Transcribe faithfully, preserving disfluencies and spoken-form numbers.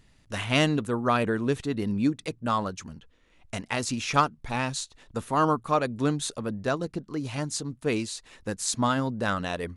The hand of the rider lifted in mute acknowledgment, and as he shot past, the farmer caught a glimpse of a delicately handsome face that smiled down at him.